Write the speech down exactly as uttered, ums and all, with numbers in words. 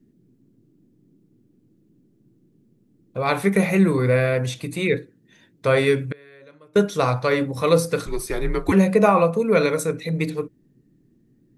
طب على فكرة حلو ده، مش كتير. طيب آه، لما تطلع طيب وخلاص تخلص يعني، ما كلها كده على طول ولا مثلا تحبي تحط؟